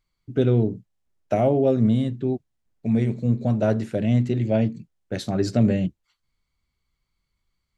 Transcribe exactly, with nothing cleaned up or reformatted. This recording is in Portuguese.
pelo tal alimento, com meio com quantidade diferente, ele vai personaliza também.